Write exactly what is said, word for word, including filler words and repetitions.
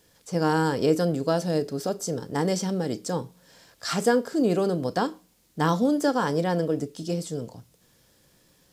제가 예전 육아서에도 썼지만 나넷이 한 말 있죠. 가장 큰 위로는 뭐다? 나 혼자가 아니라는 걸 느끼게 해주는 것.